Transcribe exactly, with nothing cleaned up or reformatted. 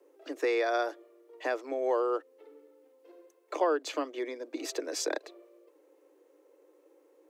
if they uh, have more cards from Beauty and the Beast in this set.